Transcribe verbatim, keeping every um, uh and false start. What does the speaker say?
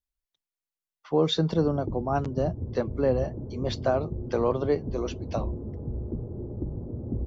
Fou el centre d'una comanda templera i més tard de l'Orde de l'Hospital.